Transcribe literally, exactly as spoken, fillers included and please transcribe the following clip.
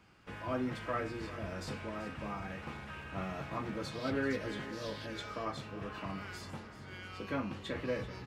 Audience prizes uh, supplied by uh, Omnibus Library, as well as Crossover Comics. So come, check it out.